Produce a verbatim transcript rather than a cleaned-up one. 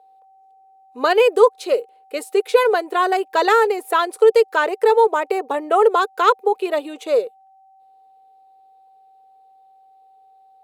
મને દુઃખ છે કે શિક્ષણ મંત્રાલય કલા અને સાંસ્કૃતિક કાર્યક્રમો માટે ભંડોળમાં કાપ મૂકી રહ્યું છે.